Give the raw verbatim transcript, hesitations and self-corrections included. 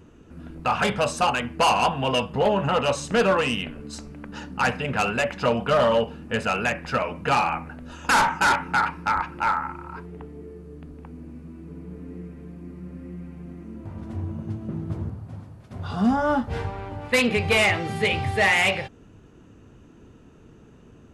The hypersonic bomb will have blown her to smithereens. I think Electro Girl is Electro gone. Ha ha ha ha ha! Huh? Think again, Zigzag.